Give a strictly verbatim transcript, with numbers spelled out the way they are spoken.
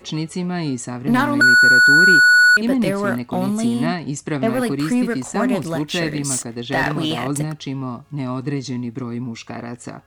Rečnicima i savremenoj literaturi imeniciju nekolicina ispravno je koristiti samo u slučajevima kada želimo da označimo neodređeni broj muškaraca.